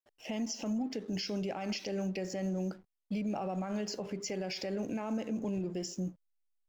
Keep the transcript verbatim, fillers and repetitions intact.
Fans vermuteten schon die Einstellung der Sendung, blieben aber mangels offizieller Stellungnahme im Ungewissen.